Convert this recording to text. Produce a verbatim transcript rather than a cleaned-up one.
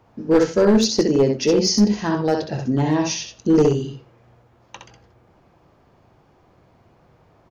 refers to the adjacent hamlet of Nash Lee.